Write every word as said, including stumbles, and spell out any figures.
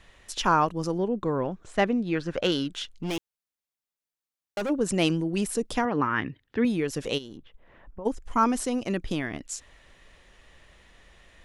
This child was a little girl, seven years of age. Named the other was named Louisa Caroline, three years of age, both promising in appearance.